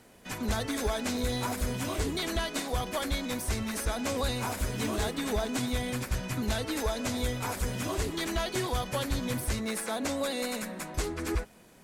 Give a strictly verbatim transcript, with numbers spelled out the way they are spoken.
Mnajua nyie, ni mnajua kwa nini msinisanue. Ni mnajua nyie, mnajua nyie, ni mnajua kwa nini msinisanue.